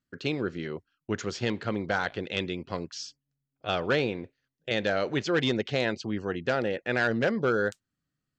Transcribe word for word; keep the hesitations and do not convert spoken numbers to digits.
thirteen review, which was him coming back and ending Punk's uh, reign. And uh, it's already in the can, so we've already done it. And I remember